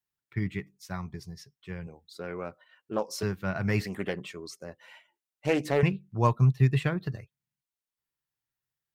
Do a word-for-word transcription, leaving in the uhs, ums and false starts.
Puget Sound Business Journal. So uh, lots of uh, amazing credentials there. Hey, Tony, welcome to the show today.